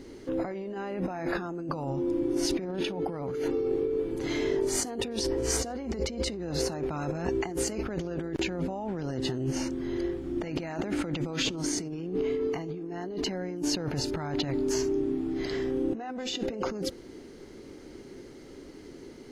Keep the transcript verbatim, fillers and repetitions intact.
are united by a common goal, spiritual growth. Centers study the teachings of Sai Baba and sacred literature of all religions. They gather for devotional singing and humanitarian service projects. Membership includes